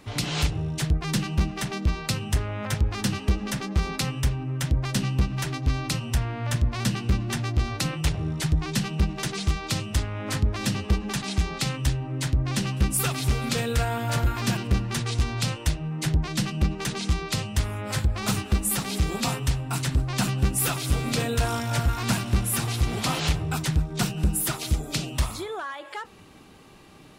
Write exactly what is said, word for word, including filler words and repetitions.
De Laika.